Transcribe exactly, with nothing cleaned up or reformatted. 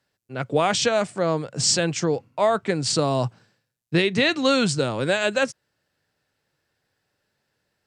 Naquasha from Central Arkansas. They did lose though, and that, that's